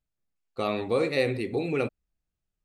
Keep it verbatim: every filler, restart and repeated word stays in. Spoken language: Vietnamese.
Còn với em thì bốn mươi lăm